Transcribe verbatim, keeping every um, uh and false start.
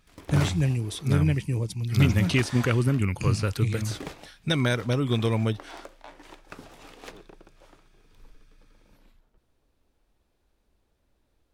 Nem, is, nem nyolc, nem. nem is nyolc mondjuk. Minden kész munkához nem nyúlunk hozzá többet. Igen. Nem, mert, mert úgy gondolom, hogy